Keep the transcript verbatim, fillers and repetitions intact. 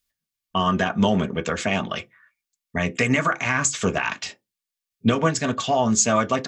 on that moment with their family, right? They never asked for that. No one's going to call and say, I'd like